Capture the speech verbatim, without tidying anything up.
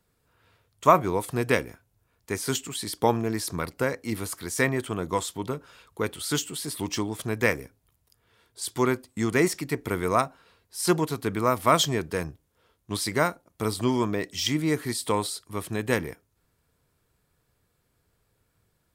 Това било в неделя. Те също си спомняли смъртта и възкресението на Господа, което също се случило в неделя. Според юдейските правила, съботата била важният ден, но сега празнуваме живия Христос в неделя.